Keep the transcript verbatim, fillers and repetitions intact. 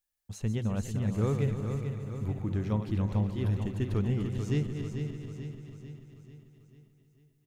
enseignait dans la synagogue. Beaucoup de gens qui l'entendirent étaient étonnés et disaient